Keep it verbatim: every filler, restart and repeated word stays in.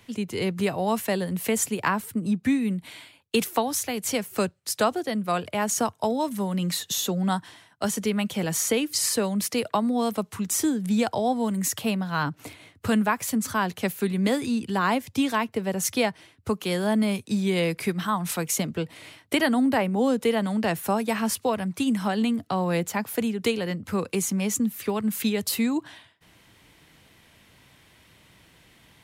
øh, bliver overfaldet en festlig aften i byen. Et forslag til at få stoppet den vold er så overvågningszoner, også det, man kalder safe zones. Det er områder, hvor politiet via overvågningskameraer på en vagtcentral kan følge med i live direkte, hvad der sker på gaderne i København for eksempel. Det er der nogen, der er imod, det er der nogen, der er for. Jeg har spurgt om din holdning, og tak fordi du deler den på sms'en fjorten fireogtyve.